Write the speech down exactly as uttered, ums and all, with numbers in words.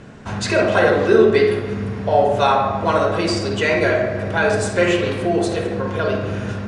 I'm just going to play a little bit of uh, one of the pieces of Django composed especially for Stefan Grappelli.